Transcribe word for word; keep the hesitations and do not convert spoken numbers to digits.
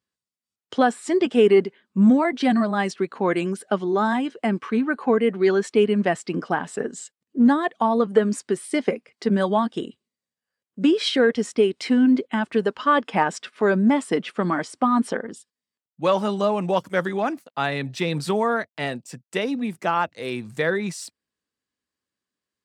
plus syndicated more generalized recordings of live and pre-recorded real estate investing classes, not all of them specific to Milwaukee. Be sure to stay tuned after the podcast for a message from our sponsors. Well, hello and welcome, everyone. I am James Orr, and today we've got a very